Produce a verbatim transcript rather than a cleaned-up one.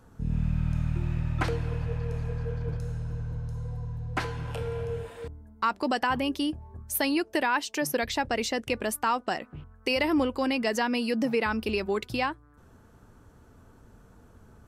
आपको बता दें कि संयुक्त राष्ट्र सुरक्षा परिषद के प्रस्ताव पर तेरह मुल्कों ने गजा में युद्ध विराम के लिए वोट किया।